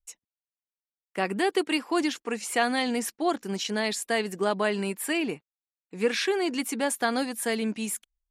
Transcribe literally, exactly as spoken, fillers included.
Когда ты приходишь в профессиональный спорт и начинаешь ставить глобальные цели, вершиной для тебя становятся Олимпийские